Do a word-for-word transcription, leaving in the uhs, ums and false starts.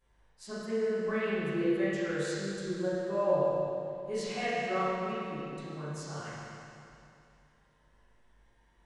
something in the brain of the adventurer seemed to let go. His head dropped weakly to one side.